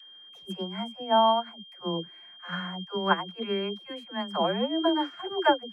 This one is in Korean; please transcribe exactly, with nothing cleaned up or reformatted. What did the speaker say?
디제잉 하세요. 하투. 아 또 아기를 키우시면서 얼마나 하루가 그